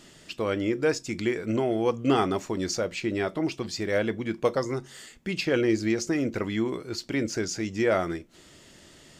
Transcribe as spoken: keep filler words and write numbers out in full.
что они достигли нового дна на фоне сообщения о том, что в сериале будет показано печально известное интервью с принцессой Дианой.